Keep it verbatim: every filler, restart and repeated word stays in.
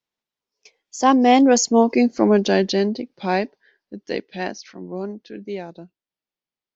Some men were smoking from a gigantic pipe that they passed from one to the other.